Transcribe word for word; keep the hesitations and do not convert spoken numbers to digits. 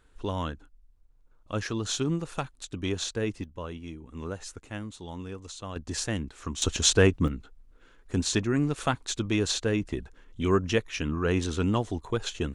Flyde. I shall assume the facts to be as stated by you unless the counsel on the other side dissent from such a statement. Considering the facts to be as stated, your objection raises a novel question.